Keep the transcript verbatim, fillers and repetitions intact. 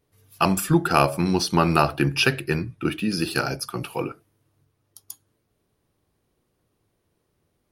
Am Flughafen muss man nach dem Check-in durch die Sicherheitskontrolle.